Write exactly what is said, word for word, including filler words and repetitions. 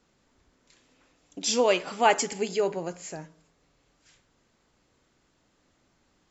джой хватит выебываться